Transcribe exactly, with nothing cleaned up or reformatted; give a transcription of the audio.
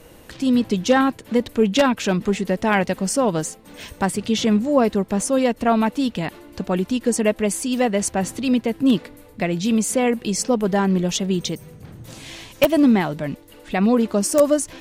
Ktimi të gjatë dhe të përgjakshëm për qytetarët e Kosovës, pasi kishin vuajtur pasojat traumatike të politikës represive dhe spastrimit etnik nga regjimi serb i Slobodan Miloševićit. Edhe në Melbourne, flamuri i Kosovës